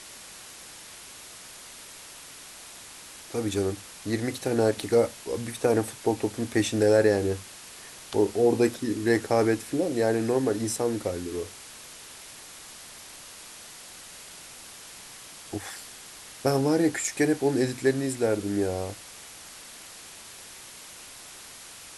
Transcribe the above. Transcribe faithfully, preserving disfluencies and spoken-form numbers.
Tabii canım. yirmi iki tane erkek ha- bir tane futbol topunun peşindeler yani. O, oradaki rekabet falan yani normal insanlık halidir o. Of. Ben var ya küçükken hep onun editlerini izlerdim ya.